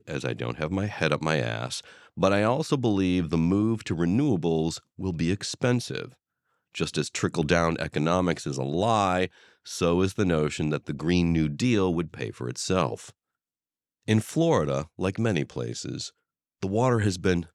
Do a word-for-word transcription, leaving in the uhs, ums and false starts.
as I don't have my head up my ass, but I also believe the move to renewables will be expensive. Just as trickle-down economics is a lie, so is the notion that the Green New Deal would pay for itself. In Florida, like many places, the water has been